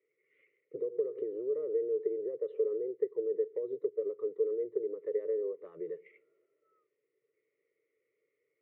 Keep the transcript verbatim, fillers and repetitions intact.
Dopo la chiusura venne utilizzata solamente come deposito per l'accantonamento di materiale rotabile.